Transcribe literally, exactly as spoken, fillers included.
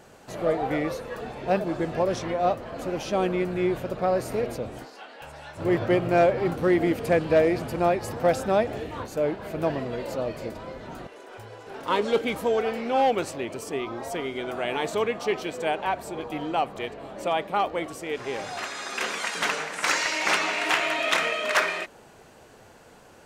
It's great reviews, and we've been polishing it up sort of shiny and new for the Palace Theatre. We've been uh, in preview for ten days, and tonight's the press night, so phenomenally excited. I'm looking forward enormously to seeing Singing in the Rain. I saw it in Chichester and absolutely loved it, so I can't wait to see it here.